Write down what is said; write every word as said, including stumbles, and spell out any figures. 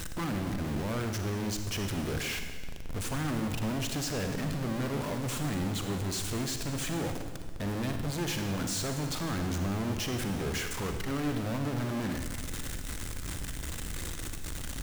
burning in a large raised chafing dish. The fireman plunged his head into the middle of the flames with his face to the fuel, and in that position went several times round the chafing dish for a period longer than a minute.